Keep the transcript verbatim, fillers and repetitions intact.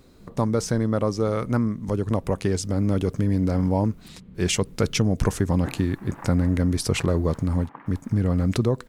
Tudtam beszélni, mert az nem vagyok napra kész benne, hogy ott mi minden van, és ott egy csomó profi van, aki itten engem biztos leugatna, hogy mit, miről nem tudok.